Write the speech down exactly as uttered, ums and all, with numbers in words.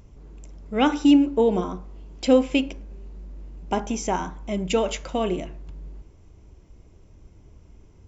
Rahim Omar, Taufik Batisah and George Collyer